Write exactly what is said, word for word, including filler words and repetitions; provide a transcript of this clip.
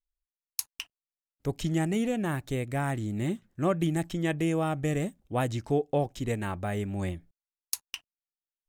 Tukinyanĩire nake ngari-inĩ, no ndinakinya ndĩ wa mbere, Wanjikũ okire namba ĩmwe.